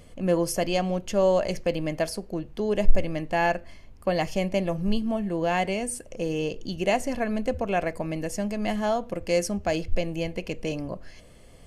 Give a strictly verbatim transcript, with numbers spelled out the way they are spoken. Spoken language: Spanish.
Me gustaría mucho experimentar su cultura, experimentar con la gente en los mismos lugares, eh, y gracias realmente por la recomendación que me has dado, porque es un país pendiente que tengo.